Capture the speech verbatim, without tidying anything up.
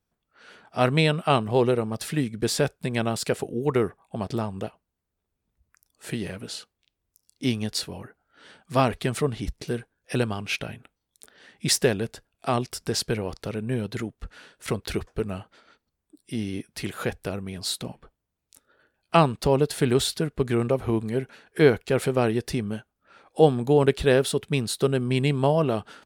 Armén anhåller om att flygbesättningarna ska få order om att landa. Förgäves. Inget svar. Varken från Hitler eller Manstein. Istället allt desperatare nödrop från trupperna i, till sjätte arméns stab. Antalet förluster på grund av hunger ökar för varje timme. Omgående krävs åtminstone minimala